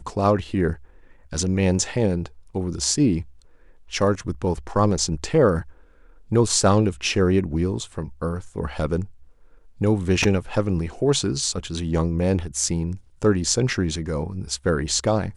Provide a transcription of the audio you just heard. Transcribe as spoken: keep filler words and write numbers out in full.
cloud here as a man's hand over the sea, charged with both promise and terror, no sound of chariot wheels from earth or heaven, no vision of heavenly horses such as a young man had seen thirty centuries ago in this very sky.